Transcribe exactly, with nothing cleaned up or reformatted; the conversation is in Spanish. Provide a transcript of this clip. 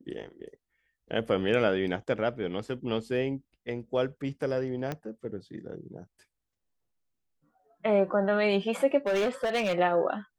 Bien, bien. Eh, pues mira, la adivinaste rápido. No sé, no sé en, en cuál pista la adivinaste, pero sí la adivinaste. Eh, cuando me dijiste que podía estar en el agua.